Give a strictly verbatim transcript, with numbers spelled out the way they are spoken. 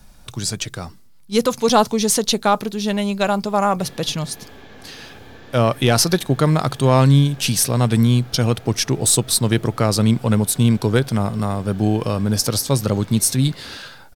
že se čeká? Je to v pořádku, že se čeká, protože není garantovaná bezpečnost. Já se teď koukám na aktuální čísla, na denní přehled počtu osob s nově prokázaným onemocněním COVID na, na webu Ministerstva zdravotnictví.